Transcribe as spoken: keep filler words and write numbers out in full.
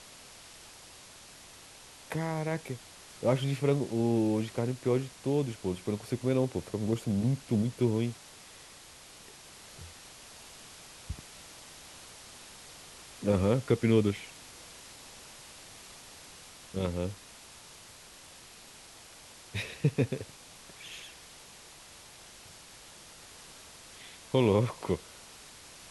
Caraca. Eu acho o de frango, o de carne o pior de todos, pô. Tipo, eu não consigo comer não, pô. Fica com gosto muito, muito ruim. Aham, Cup Noodles. Aham. Ô, louco.